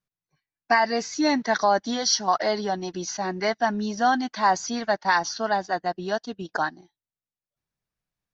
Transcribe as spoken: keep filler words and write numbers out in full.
بررسی انتقادی شاعر یا نویسنده و میزان تأثیر و تأثر از ادبیات بیگانه